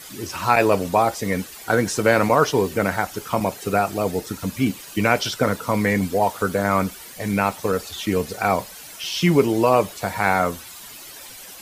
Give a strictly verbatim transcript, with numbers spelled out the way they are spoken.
is high level boxing. And I think Savannah Marshall is going to have to come up to that level to compete. You're not just going to come in, walk her down, and knock Claressa Shields out. She would love to have